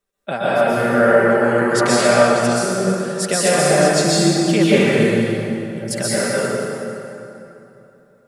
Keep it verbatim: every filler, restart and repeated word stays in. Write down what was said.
Uh, Scout, Scout, Scout, Scout, Scout, Scout, Scout,